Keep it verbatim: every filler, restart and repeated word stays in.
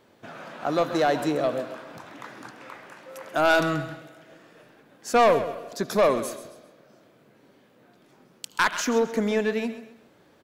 I love the idea of it. Um, so, to close, actual community